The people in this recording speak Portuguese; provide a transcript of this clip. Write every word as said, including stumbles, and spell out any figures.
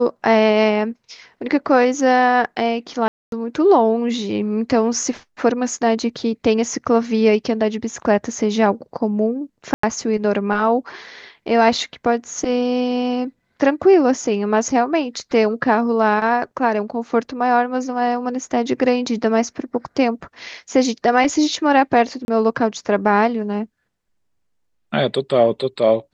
É, a única coisa é que lá é muito longe, então se for uma cidade que tenha ciclovia e que andar de bicicleta seja algo comum, fácil e normal, eu acho que pode ser tranquilo, assim, mas realmente ter um carro lá, claro, é um conforto maior, mas não é uma necessidade grande, ainda mais por pouco tempo. Se a gente, ainda mais se a gente morar perto do meu local de trabalho, né? É, total, total.